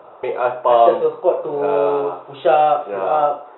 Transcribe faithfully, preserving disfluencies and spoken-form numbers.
make us pump. Stetoskop to uh, push up, yeah. pull up.